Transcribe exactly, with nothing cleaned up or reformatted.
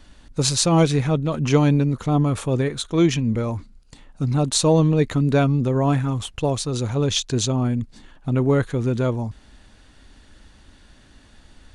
The Society had not joined in the clamour for the Exclusion Bill, and had solemnly condemned the Rye House plot as a hellish design and a work of the devil.